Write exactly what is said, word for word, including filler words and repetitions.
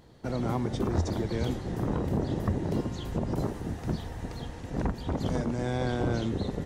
I don't know how much it is to get in. And then